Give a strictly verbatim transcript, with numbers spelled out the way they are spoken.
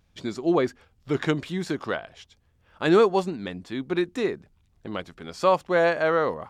As always, the computer crashed. I know it wasn't meant to, but it did. It might have been a software error or a